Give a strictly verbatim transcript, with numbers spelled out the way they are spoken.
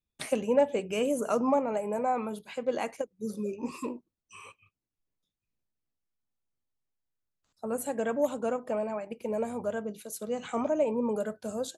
خلينا في الجاهز اضمن، على ان انا مش بحب الاكله تبوظ مني. خلاص هجربه، وهجرب كمان اوعدك ان انا هجرب الفاصوليا الحمراء لاني مجربتهاش